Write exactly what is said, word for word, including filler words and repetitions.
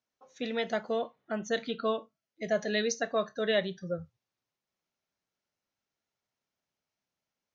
filmetako, antzerkiko eta telebistako aktore aritu da.